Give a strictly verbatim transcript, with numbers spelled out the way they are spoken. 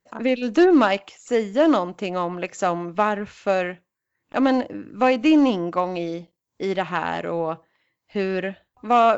Vill du, Mike, säga någonting om liksom varför, ja men vad är din ingång i, i det här och hur, vad,